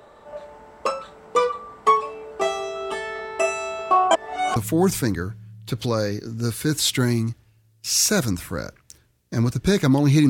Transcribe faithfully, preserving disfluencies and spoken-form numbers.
The fourth finger to play the fifth string, seventh fret. And with the pick, I'm only hitting